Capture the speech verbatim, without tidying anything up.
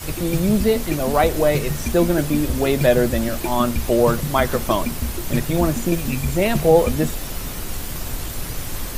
if you use it in the right way, it's still going to be way better than your onboard microphone. And if you want to see the example of this